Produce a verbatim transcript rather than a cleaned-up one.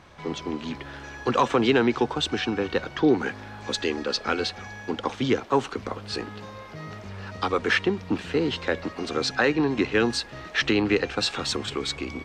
uns umgibt und auch von jener mikrokosmischen Welt der Atome, aus denen das alles und auch wir aufgebaut sind. Aber bestimmten Fähigkeiten unseres eigenen Gehirns stehen wir etwas fassungslos gegenüber.